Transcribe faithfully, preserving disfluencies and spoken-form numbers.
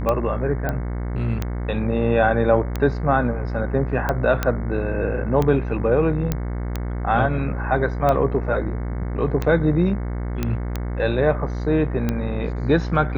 برضو امريكان، ان يعني لو تسمع ان من سنتين في حد اخد نوبل في البيولوجي عن حاجه اسمها الاوتوفاجي. الاوتوفاجي دي اللي هي خاصيه ان جسمك